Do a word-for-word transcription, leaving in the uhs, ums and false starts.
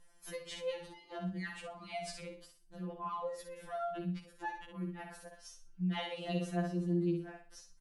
situated of natural landscapes that will always refer to factory excess, many excesses and defects.